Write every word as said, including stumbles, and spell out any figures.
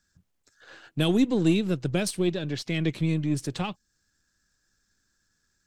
Now, we believe that the best way to understand a community is to talk